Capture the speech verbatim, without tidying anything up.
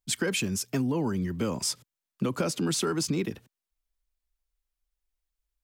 subscriptions, and lowering your bills. No customer service needed.